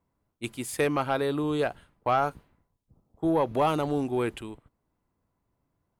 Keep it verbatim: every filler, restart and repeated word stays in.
ikisema haleluya, kwa kuwa Bwana Mungu wetu